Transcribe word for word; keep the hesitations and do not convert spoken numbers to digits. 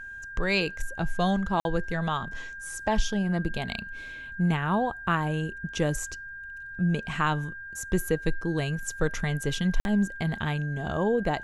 breaks a phone call with your mom, especially in the beginning. Now I just have specific lengths for transition times, and I know that